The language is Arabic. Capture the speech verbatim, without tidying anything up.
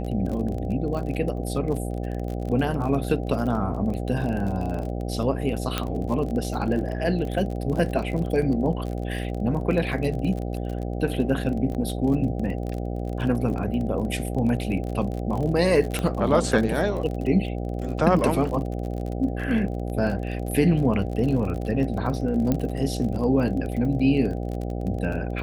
من اول وجديد، وبعد كده اتصرف بناء على خطة انا عملتها سواء هي صح او غلط، بس على الاقل خدت وقت عشان اقيم الموقف. انما كل الحاجات دي طفل دخل بيت مسكون مات، هنفضل قاعدين بقى ونشوف هو مات ليه؟ طب ما هو مات خلاص يعني ايوه انتهى الامر. ففيلم ورا التاني ورا التالت لحد ما انت تحس ان هو الافلام دي انت